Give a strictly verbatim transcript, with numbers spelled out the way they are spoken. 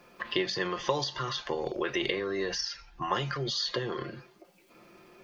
gives him a false passport with the alias Michael Stone.